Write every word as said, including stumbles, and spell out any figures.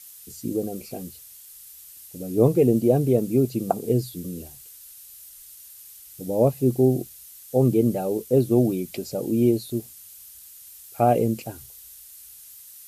isiwe namhlanje ngoba yonke lento ihambi hambi yothi ngqo ezwini lakhe ngoba wafika ongendawo ezowexisa uYesu pha enhlango